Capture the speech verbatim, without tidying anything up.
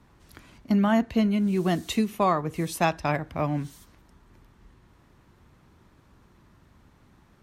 In my opinion, you went too far with your satire poem.